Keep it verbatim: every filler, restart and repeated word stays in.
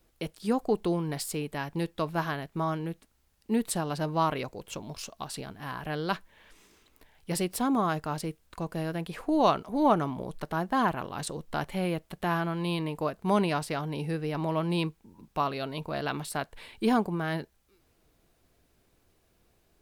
että joku tunne siitä, että nyt on vähän, että mä oon nyt, nyt sellaisen varjokutsumusasian äärellä. Ja sitten samaan aikaan sit kokee jotenkin huon, huonommuutta tai vääränlaisuutta, että hei, että tämähän on niin, niin kuin, että moni asia on niin hyvin ja mulla on niin paljon niin kuin elämässä, että ihan kun mä en